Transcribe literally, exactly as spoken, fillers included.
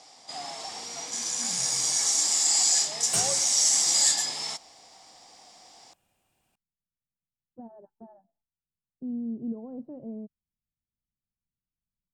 Claro, claro. Y, y luego eso, eh,